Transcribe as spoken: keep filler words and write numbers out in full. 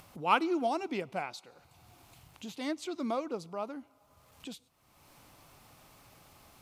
Why do you want to be a pastor? Just answer the motives, brother. Just